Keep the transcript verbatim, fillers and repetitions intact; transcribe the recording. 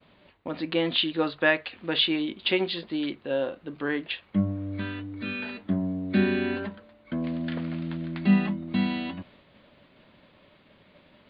Once again, she goes back, but she changes the, the, the bridge.